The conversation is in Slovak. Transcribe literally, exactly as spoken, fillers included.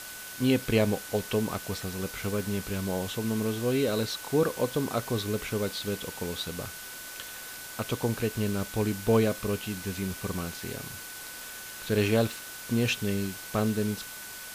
nie priamo o tom, ako sa zlepšovať, nie priamo o osobnom rozvoji, ale skôr o tom, ako zlepšovať svet okolo seba. A to konkrétne na poli boja proti dezinformáciám, ktoré žiaľ v dnešnej pandemickej